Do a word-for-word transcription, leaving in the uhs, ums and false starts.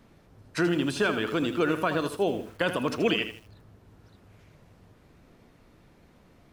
至于你们县委和你个人犯下的错误该怎么处理，